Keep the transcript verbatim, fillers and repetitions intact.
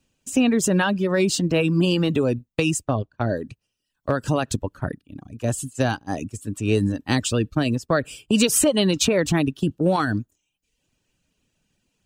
Sanders' inauguration day meme into a baseball card or a collectible card. You know, I guess it's uh, I guess since he isn't actually playing a sport, he's just sitting in a chair trying to keep warm.